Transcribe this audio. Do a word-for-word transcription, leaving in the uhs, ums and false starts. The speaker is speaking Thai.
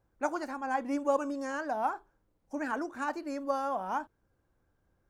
แล้วคุณจะทำอะไร Dreamworld มันมีงานเหรอคุณไปหาลูกค้าที่ Dreamworld เหรอ